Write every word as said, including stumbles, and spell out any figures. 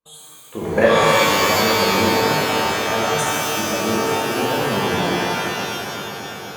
Turbet.